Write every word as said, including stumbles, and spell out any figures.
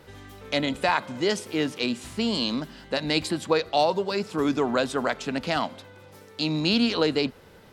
And in fact, this is a theme that makes its way all the way through the resurrection account. Immediately they